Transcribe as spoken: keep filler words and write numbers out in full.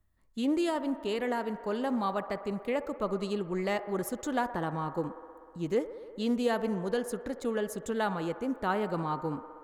இந்தியாவின் கேரளாவின் கொல்லம் மாவட்டத்தின் கிழக்குப் பகுதியில் உள்ள ஒரு சுற்றுலா தலமாகும், இது இந்தியாவின் முதல் சுற்றுச்சூழல் சுற்றுலா மையத்தின் தாயகமாகும்.